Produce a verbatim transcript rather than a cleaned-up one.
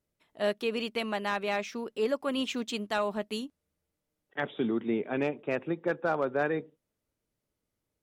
કેવી રીતે મનાવ્યા, શું એ લોકોની શું ચિંતાઓ હતી? એબ્સોલ્યુટલી. અને કેથલિક કરતા વધારે